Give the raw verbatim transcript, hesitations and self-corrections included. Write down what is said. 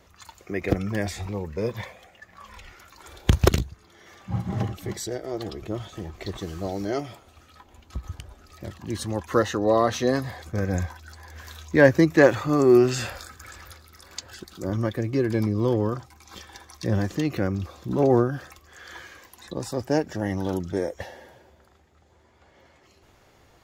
making a mess a little bit. Fix that. Oh, there we go. I think I'm catching it all now. Have to do some more pressure wash in, but uh, yeah, I think that hose, I'm not going to get it any lower, and I think I'm lower, so let's let that drain a little bit.